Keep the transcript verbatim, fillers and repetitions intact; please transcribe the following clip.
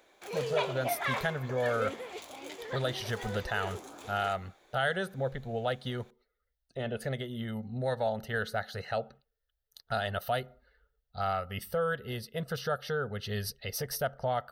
which represents the kind of your relationship with the town. Um, the higher it is, the more people will like you, and it's going to get you more volunteers to actually help uh, in a fight. Uh, the third is infrastructure, which is a six-step clock,